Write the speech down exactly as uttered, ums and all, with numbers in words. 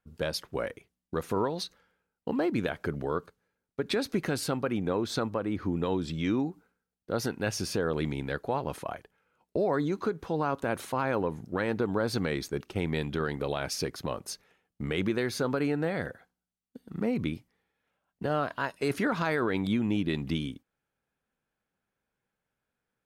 best way. Referrals? Well, maybe that could work. But just because somebody knows somebody who knows you doesn't necessarily mean they're qualified. Or you could pull out that file of random resumes that came in during the last six months. Maybe there's somebody in there. Maybe. Now, I, if you're hiring, you need Indeed.